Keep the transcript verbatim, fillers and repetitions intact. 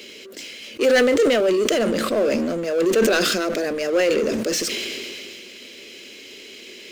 Y realmente mi abuelita era muy joven, ¿no? Mi abuelita trabajaba para mi abuelo y después